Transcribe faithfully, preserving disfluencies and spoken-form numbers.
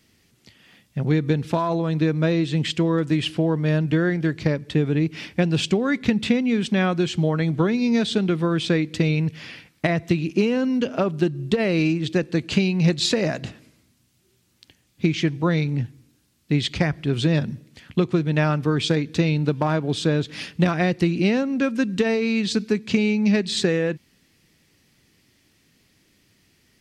And we have been following the amazing story of these four men during their captivity. And the story continues now this morning, bringing us into verse eighteen, at the end of the days that the king had said he should bring these captives in. Look with me now in verse eighteen. The Bible says, now at the end of the days that the king had said,